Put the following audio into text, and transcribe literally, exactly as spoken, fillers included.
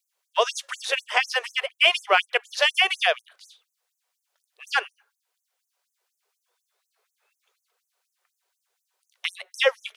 Well, this president hasn't had any right to present any evidence. None. And every